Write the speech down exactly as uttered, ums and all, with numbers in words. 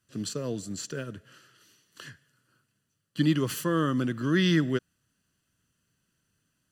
themselves instead. You need to affirm and agree with